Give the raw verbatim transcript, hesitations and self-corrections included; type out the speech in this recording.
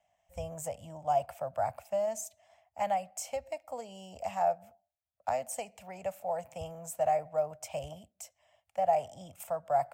things that you like for breakfast. And I typically have, I'd say three to four things that I rotate that I eat for breakfast.